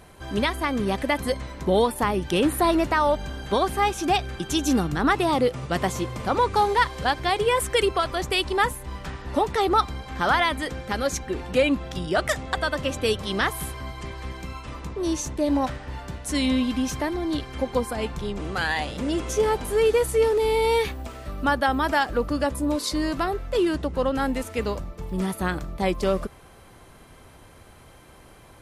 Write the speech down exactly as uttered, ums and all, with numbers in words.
皆さんに役立つ防災減災ネタを防災士で一児のママである私ともこんが分かりやすくリポートしていきます。今回も変わらず楽しく元気よくお届けしていきます。にしても梅雨入りしたのにここ最近毎日暑いですよね。まだまだろくがつの終盤っていうところなんですけど、皆さん体調